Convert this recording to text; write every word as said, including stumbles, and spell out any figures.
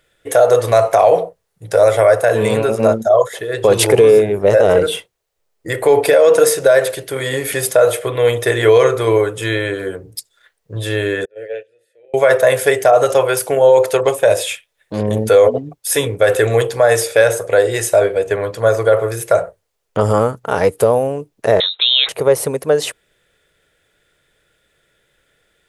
Entrada do Natal, então ela já vai estar linda do Hum, Natal, cheia de pode luz, crer, etcétera. verdade. E qualquer outra cidade que tu ir visitar, tipo, no interior do, de, de vai estar enfeitada talvez com o Oktoberfest. Então, Hum, sim, vai ter muito mais festa pra ir, sabe? Vai ter muito mais lugar pra visitar. aham. Ah, então, é. Acho que vai ser muito mais